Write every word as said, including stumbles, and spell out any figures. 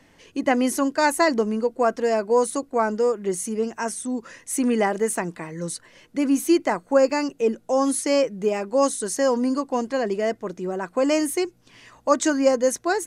Y también son casa el domingo cuatro de agosto cuando reciben a su similar de San Carlos. De visita juegan el once de agosto, ese domingo contra la Liga Deportiva Alajuelense. Ocho días después